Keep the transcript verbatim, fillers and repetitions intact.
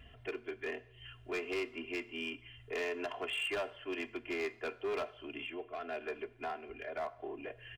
ترببه وهذه هذه نخشيات سوري بقيت دردورة سوري جوقعنا للبنان والعراق